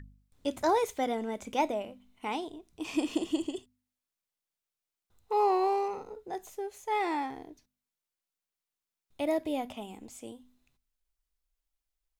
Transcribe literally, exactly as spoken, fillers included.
It's always better when we're together, right? Oh, that's so sad. It'll be okay, M C.